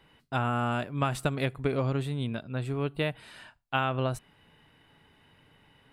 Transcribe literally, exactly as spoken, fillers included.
a máš tam jakoby ohrožení na, na životě a vlastně